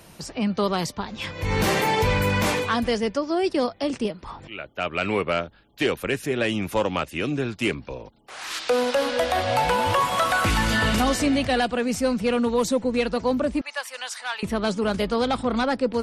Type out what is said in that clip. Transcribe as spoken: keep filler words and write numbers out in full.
en toda España. Antes de todo ello, el tiempo. La tabla nueva te ofrece la información del tiempo. Nos indica la previsión cielo nuboso cubierto con precipitaciones generalizadas durante toda la jornada que puede